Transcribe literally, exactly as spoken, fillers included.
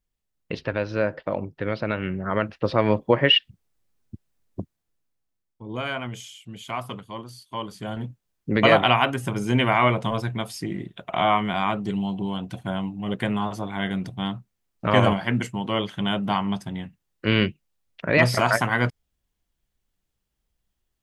استفزك فقمت مثلا عملت تصرف وحش؟ والله انا مش مش عصبي خالص خالص يعني. فلا، بجد؟ لو حد استفزني بحاول اتماسك نفسي، أعمل- اعدي الموضوع، انت فاهم، ولا كان حصل حاجه، انت فاهم. كده ما اه. بحبش موضوع الخناقات ده عامه يعني. امم. بس يحصل احسن حاجه. حاجه